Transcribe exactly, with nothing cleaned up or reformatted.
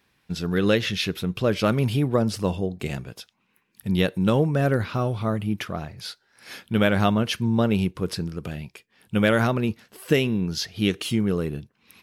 and relationships and pleasures. I mean, he runs the whole gambit. And yet, no matter how hard he tries, no matter how much money he puts into the bank, no matter how many things he accumulated,